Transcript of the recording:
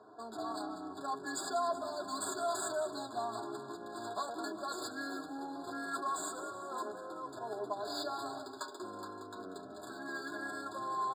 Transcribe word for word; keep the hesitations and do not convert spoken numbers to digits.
Capixaba do seu celular, aplicativo viva seu, vou baixar.